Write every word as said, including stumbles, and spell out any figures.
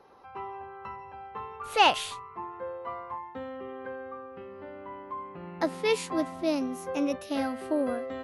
Fish. A fish with fins and a tail for